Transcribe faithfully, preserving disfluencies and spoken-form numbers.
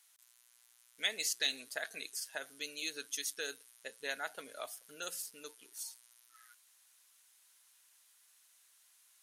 Many staining techniques have been used to study the anatomy of a nerve nucleus.